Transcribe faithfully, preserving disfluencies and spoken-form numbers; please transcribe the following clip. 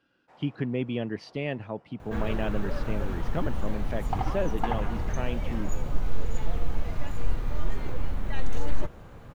he could maybe understand how people might not understand where he's coming from. In fact, he says that, you know, he's trying to